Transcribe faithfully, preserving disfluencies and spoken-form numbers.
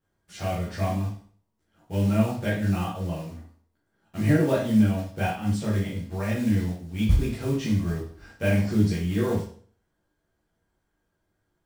childhood trauma? Well, know that you're not alone. I'm here to let you know that I'm starting a brand new weekly coaching group that includes a year of